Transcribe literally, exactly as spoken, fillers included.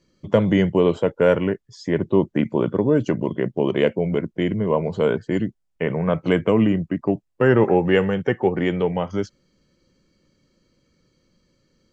también puedo sacarle cierto tipo de provecho porque podría convertirme, vamos a decir, en un atleta olímpico, pero obviamente corriendo más